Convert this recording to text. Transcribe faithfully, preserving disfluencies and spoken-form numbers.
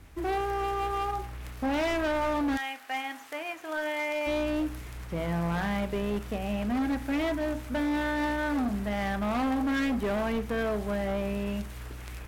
Where all my fancies lay, till I became an apprentice bound, and all my joys away.